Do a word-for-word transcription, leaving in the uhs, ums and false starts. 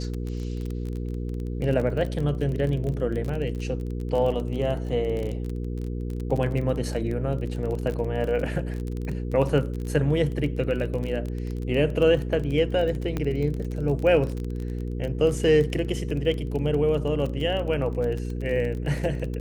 Mira, la verdad es que no tendría ningún problema. De hecho, todos los días eh, como el mismo desayuno. De hecho, me gusta comer... me gusta ser muy estricto con la comida. Y dentro de esta dieta, de este ingrediente, están los huevos. Entonces, creo que si tendría que comer huevos todos los días, bueno, pues... Eh,